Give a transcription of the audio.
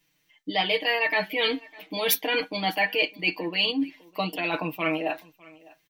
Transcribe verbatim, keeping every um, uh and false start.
La letra de la canción muestran un ataque de Cobain contra la conformidad.